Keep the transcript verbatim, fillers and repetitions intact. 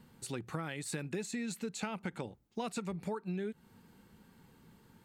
Leslie Price, and this is The Topical. Lots of important news.